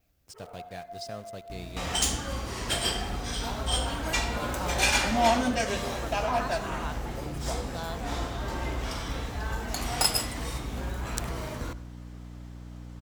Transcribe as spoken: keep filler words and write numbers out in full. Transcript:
stuff like that. This sounds like a... Uh,